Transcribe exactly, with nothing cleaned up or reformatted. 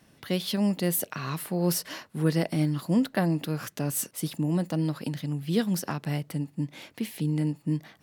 Brechung des A F Os wurde ein Rundgang durch das sich momentan noch in Renovierungsarbeiten befindenden